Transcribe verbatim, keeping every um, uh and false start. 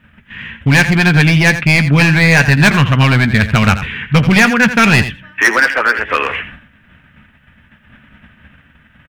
Julián Jiménez Velilla, que vuelve a atendernos amablemente a esta hora. Don Julián, buenas tardes. Sí, buenas tardes a todos.